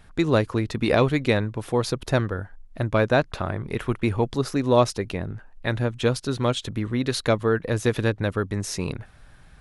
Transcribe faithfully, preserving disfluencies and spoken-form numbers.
be likely to be out again before September, and by that time it would be hopelessly lost again, and have just as much to be rediscovered as if it had never been seen.